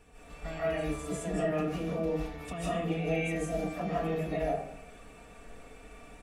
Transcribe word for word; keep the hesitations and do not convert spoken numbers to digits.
Artists, this is around people finding ways of coming together.